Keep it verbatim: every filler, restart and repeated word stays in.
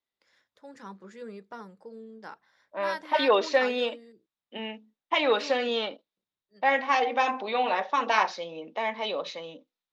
通常不是用于办公的，那嗯，它有它通常用声音，于嗯，它有声用音，但是它一般不用来放大声音，但是它有声音。